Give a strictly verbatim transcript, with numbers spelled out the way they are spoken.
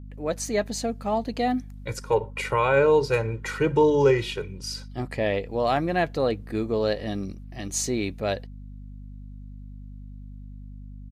What's the episode called again? It's called Trials and Tribulations. Okay, well, I'm gonna have to like Google it and and see, but